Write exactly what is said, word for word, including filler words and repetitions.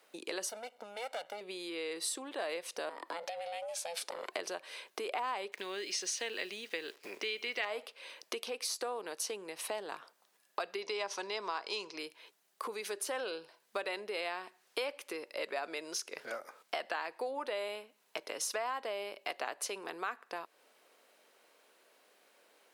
eller som ikke mætter det, vi øh, sulter efter. Og det vi længes efter. Altså, det er ikke noget i sig selv alligevel. Mm. Det er det, der ikke, det kan ikke stå, når tingene falder. Og det er det, jeg fornemmer egentlig. Kunne vi fortælle, hvordan det er ægte at være menneske? Ja. At der er gode dage, at der er svære dage, at der er ting, man magter.